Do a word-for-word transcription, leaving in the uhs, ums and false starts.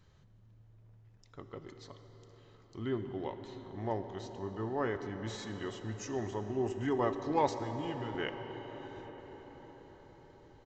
Как говорится. Линдблад. Малквист выбивает и Веселье с мечом. Заблос делает классный Нибели.